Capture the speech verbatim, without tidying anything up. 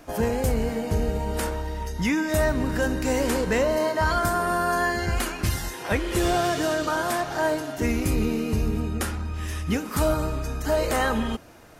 về như em gần kề bên anh. Anh đưa đôi mắt anh tìm nhưng không thấy em.